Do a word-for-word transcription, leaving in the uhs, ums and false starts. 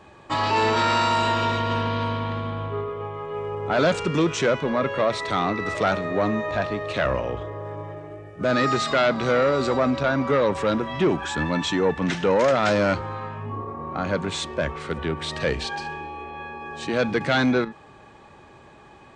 I left the Blue Chip and went across town to the flat of one Patty Carroll. Benny described her as a one-time girlfriend of Duke's, and when she opened the door, I, uh, I had respect for Duke's taste. She had the kind of